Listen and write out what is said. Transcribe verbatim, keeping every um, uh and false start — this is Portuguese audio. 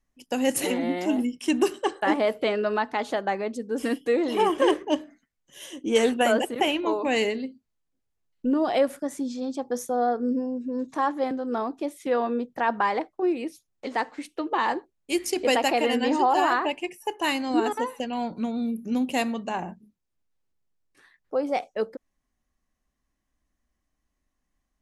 que tô retendo muito É, líquido. tá retendo uma caixa d'água de duzentos litros. E eles Só ainda se teimam com for. ele. Não, eu fico assim, gente, a pessoa não, não tá vendo não que esse homem trabalha com isso. Ele tá acostumado. E tipo, Ele ele tá tá querendo querendo ajudar. Pra enrolar. que que você tá indo lá se você não, não, não quer mudar? Pois é, eu